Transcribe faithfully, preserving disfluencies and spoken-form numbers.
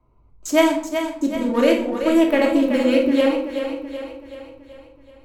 ச்சே இப்படி ஒரே குப்பையை கிடக்கு இந்த ஏடிஎம்.